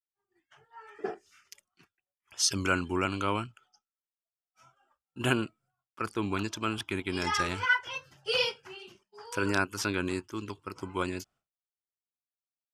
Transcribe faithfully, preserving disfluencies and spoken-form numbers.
sembilan bulan kawan, dan pertumbuhannya cuma segini-gini aja ya. Ternyata Senggani itu untuk pertumbuhannya